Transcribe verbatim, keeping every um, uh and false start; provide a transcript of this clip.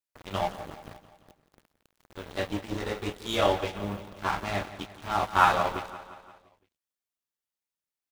พี่น้องจนจะที่พี่จะได้ไปเที่ยวไปนู่นพาแม่ไปกินข้าวพาเราไป